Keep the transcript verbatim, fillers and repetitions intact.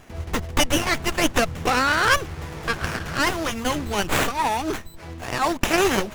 To deactivate the bomb? I, I only know one song. Okay,